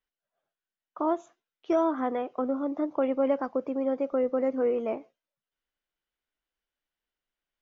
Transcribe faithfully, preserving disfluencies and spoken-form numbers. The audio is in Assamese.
কচ কিয় অহা নাই অনুসন্ধান কৰিবলৈ কাকূতি মিনতি কৰিবলৈ ধৰিলে।